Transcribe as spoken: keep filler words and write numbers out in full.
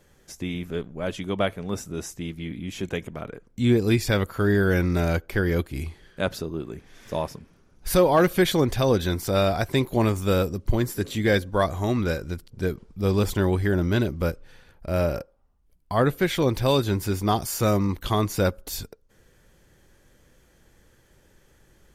Steve, as you go back and listen to this, Steve, you, you should think about it. You at least have a career in uh, karaoke. Absolutely. It's awesome. So artificial intelligence, uh, I think one of the, the points that you guys brought home that, that, that the listener will hear in a minute, but uh, artificial intelligence is not some concept